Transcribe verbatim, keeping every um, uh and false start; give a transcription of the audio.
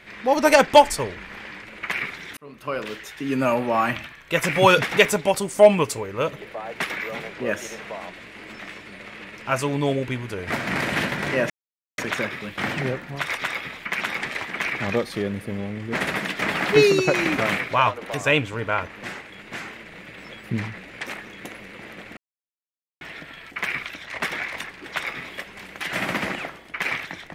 Why would I get a bottle? From the toilet. Do you know why? Get a boy. Get a bottle from the toilet. Yes. As all normal people do. Yes. Exactly. Yep. I don't see anything wrong with it. Wow, his aim's really bad. Hmm.